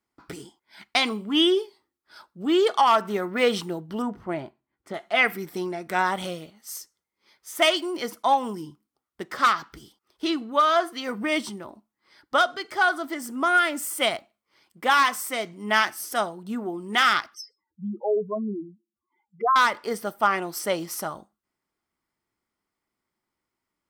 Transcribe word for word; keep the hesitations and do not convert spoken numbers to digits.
copy. And we, we are the original blueprint to everything that God has. Satan is only the copy. He was the original. But because of his mindset, God said, not so. You will not be over me. God is the final say so.